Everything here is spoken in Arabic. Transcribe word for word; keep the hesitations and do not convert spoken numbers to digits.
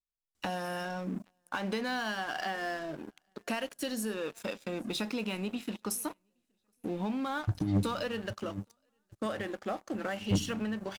آم، عندنا كاركترز بشكل جانبي في القصة، وهم مم. طائر الإقلاق. طائر الإقلاق كان رايح يشرب من البحيرة